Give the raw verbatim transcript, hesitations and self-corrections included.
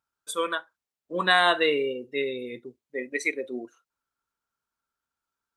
persona, una de de tu de decir, de tus